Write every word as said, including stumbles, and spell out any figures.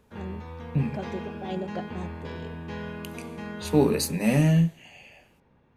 あの、うん、額がないのかなっていう。そうですね。